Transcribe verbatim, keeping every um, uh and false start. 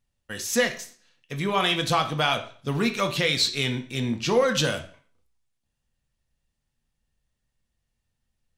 sixth, if you want to even talk about the RICO case in, in Georgia,